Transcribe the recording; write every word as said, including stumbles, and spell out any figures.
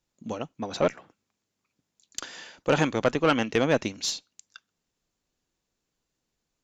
Bueno, vamos a verlo. Por ejemplo, particularmente me voy a Teams.